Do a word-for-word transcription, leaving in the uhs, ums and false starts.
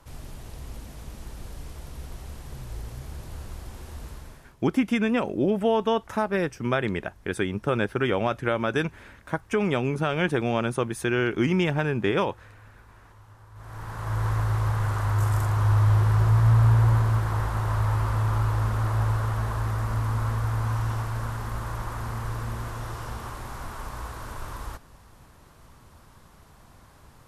오티티는요, 오버 더 탑의 준말입니다. 그래서 인터넷으로 영화, 드라마 등 각종 영상을 제공하는 서비스를 의미하는데요.